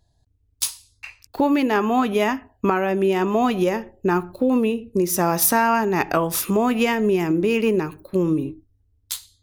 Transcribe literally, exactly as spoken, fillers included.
Kumi na moja mara mia moja na kumi ni sawasawa na elfu moja mia mbili na kumi.